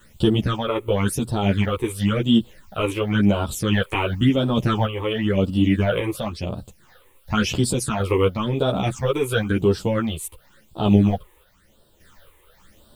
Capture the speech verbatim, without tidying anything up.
که میتواند باعث تغییرات زیادی از جمله نقص‌های قلبی و ناتوانی‌های یادگیری در انسان شود. تشخیص سندرم داون در افراد زنده دشوار نیست، اما